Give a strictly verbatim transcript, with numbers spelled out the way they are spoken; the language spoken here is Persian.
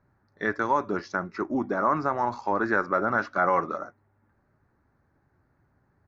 اعتقاد داشتم که او در آن زمان خارج از بدنش قرار دارد.